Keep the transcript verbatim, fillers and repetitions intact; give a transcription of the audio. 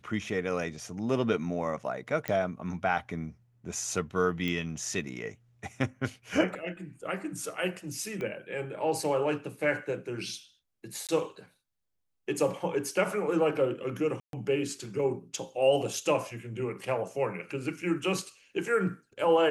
appreciate L A just a little bit more of like, okay, I'm, I'm back in the suburban city. I, I can, I can, I can see that. And also I like the fact that there's, it's so, it's a, it's definitely like a, a good home base to go to all the stuff you can do in California. Because if you're just, if you're in L A